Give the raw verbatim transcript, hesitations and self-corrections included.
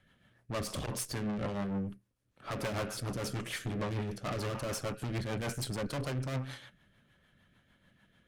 was trotzdem ähm, hat er halt, hat er es wirklich für die Marie getan, also hat er es halt wirklich am besten für seine Tochter getan.